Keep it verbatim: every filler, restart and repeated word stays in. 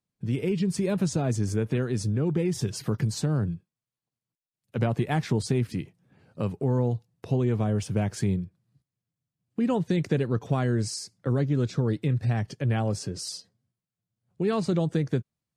The agency emphasizes that there is no basis for concern about the actual safety of oral poliovirus vaccine. We don't think that it requires a regulatory impact analysis. We also don't think that